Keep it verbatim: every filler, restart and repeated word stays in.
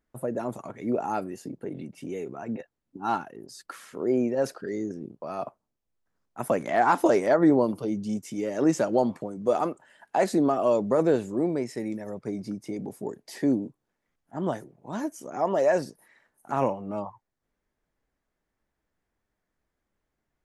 stuff like that. I'm like, okay, you obviously play G T A, but I guess not. It's crazy. That's crazy. Wow. I feel like I feel like everyone played G T A at least at one point. But I'm actually my uh, brother's roommate said he never played G T A before too. I'm like, what? I'm like, that's I don't know.